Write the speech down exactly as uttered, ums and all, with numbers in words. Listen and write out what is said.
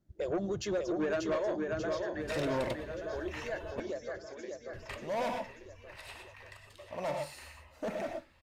Egun gutxi batzuk beranduago, poliziak, poliziak, poliziak. No! Vámonos.